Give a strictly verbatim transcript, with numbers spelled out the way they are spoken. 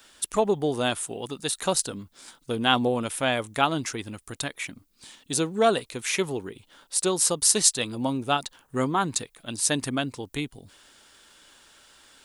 It's probable, therefore, that this custom, though now more an affair of gallantry than of protection, is a relic of chivalry still subsisting among that romantic and sentimental people.